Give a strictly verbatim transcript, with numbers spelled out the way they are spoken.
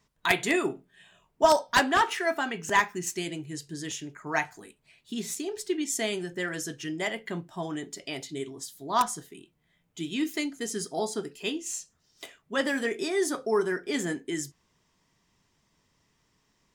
I do. Well, I'm not sure if I'm exactly stating his position correctly. He seems to be saying that there is a genetic component to antinatalist philosophy. Do you think this is also the case? Whether there is or there isn't is